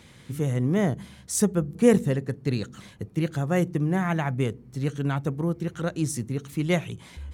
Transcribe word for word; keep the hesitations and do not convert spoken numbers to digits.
فيها الماء سبب كارثة لك الطريق الطريق هذا تمنع على العباد، طريق نعتبروه طريق رئيسي، طريق فلاحي.